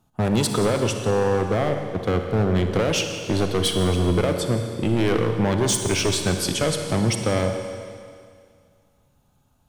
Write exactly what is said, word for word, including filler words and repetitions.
Они сказали, что да, это полный трэш, из этого всего нужно выбираться, и молодец, что решился на это сейчас, потому что